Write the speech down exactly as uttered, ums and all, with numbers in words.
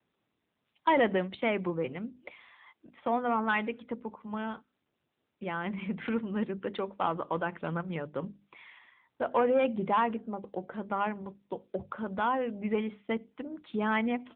Aradığım şey bu benim. Son zamanlarda kitap okuma yani durumlarında çok fazla odaklanamıyordum. Ve oraya gider gitmez o kadar mutlu, o kadar güzel hissettim ki yani